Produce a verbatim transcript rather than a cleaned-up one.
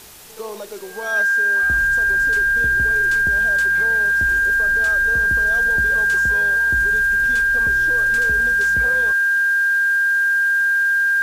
Go like a garage sale, talking to the big way, even half a grams. If I got love for you, I won't be Uncle Sam. But if you keep coming short, little niggas scram.